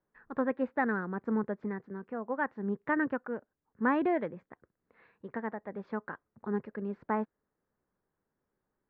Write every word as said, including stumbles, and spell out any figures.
お届けしたのは松本千夏の今日ごがつみっかの曲、マイルールでした。いかがだったでしょうか。この曲にスパイス